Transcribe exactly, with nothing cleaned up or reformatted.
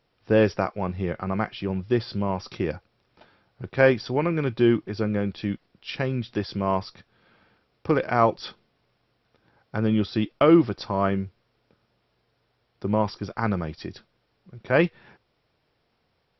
there's that one here, and I'm actually on this mask here. Okay, so what I'm going to do is I'm going to change this mask, pull it out, and then you'll see over time the mask is animated. Okay,